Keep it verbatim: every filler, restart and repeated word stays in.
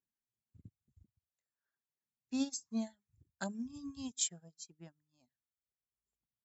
песня а мне нечего тебе мне